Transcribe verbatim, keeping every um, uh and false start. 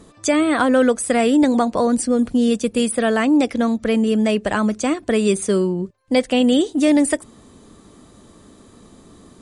จ้าเอาโลลูกใส่หนึ่งบางปอนส่วนพงีจิตีสระลังในขนมเปรนีมในพระอามาจ้าพระเยซูในไงนี้ยังหนึ่งสัก